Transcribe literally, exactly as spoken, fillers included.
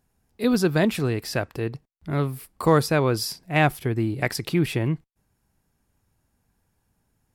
It was eventually accepted. Of course, that was after the execution.